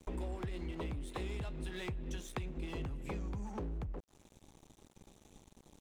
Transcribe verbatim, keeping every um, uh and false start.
Calling your name, stayed up too late, just thinking of you.